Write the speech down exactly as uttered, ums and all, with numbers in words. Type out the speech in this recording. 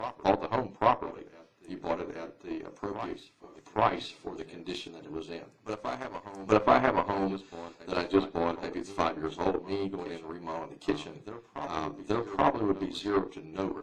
bought the home properly. You bought it at the appropriate price for the condition that it was in. But if I have a home, but if I have a home that I just bought, maybe it's five years old, me going in and remodeling the kitchen, um, there probably would be zero to no